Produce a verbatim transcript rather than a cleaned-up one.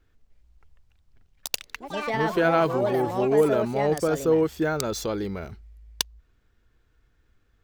Nufiala vovovowo le mɔwo ƒe sewo fiam le sɔlime.